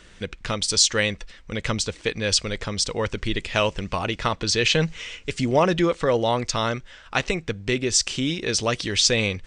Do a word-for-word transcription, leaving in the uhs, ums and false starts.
when it comes to strength, when it comes to fitness, when it comes to orthopedic health and body composition. If you want to do it for a long time, I think the biggest key is, like you're saying,